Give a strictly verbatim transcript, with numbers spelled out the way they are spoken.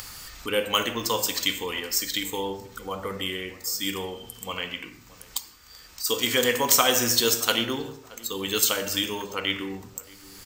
We're at multiples of sixty-four here, sixty-four, one twenty-eight, zero, one ninety-two. So if your network size is just thirty-two, so we just write zero, thirty-two,